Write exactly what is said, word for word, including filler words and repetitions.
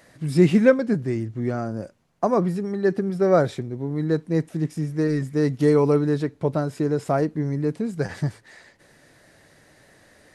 Zehirleme de değil bu yani. Ama bizim milletimizde var şimdi. Bu millet Netflix izleye izleye gay olabilecek potansiyele sahip bir milletiz de.